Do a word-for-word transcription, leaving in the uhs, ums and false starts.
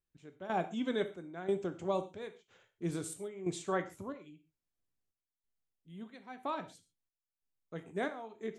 at bat, even if the ninth or twelfth pitch is a swinging strike three, you get high fives. Like now, it's